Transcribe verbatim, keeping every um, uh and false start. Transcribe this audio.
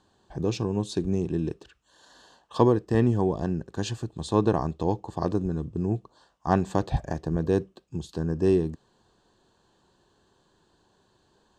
حداشر ونص جنيه للتر. الخبر التاني هو أن كشفت مصادر عن توقف عدد من البنوك عن فتح اعتمادات مستندية